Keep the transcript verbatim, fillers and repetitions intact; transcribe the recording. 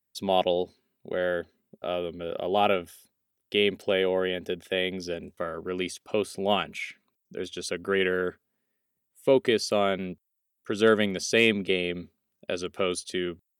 model where um, a lot of gameplay oriented things and are released post launch. There's just a greater focus on preserving the same game as opposed to